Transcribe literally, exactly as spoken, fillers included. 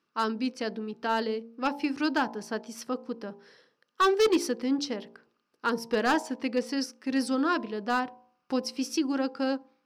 Ambiția dumitale va fi vreodată satisfăcută. Am venit să te încerc. Am sperat să te găsesc rezonabilă, dar poți fi sigură că